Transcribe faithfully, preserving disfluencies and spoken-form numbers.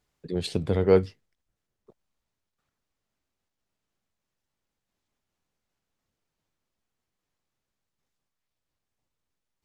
دي مش للدرجة دي.